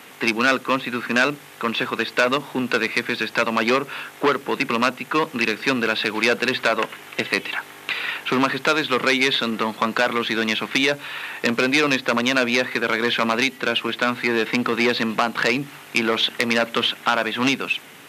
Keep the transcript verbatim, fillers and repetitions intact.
Tribunal Constitucional, Consejo de Estado, Junta de Jefes de Estado Mayor, Cuerpo Diplomático, Dirección de la Seguridad del Estado, etcétera. Sus Majestades los Reyes, don Juan Carlos y doña Sofía, emprendieron esta mañana viaje de regreso a Madrid tras su estancia de cinco días en Bahrein y los Emiratos Árabes Unidos.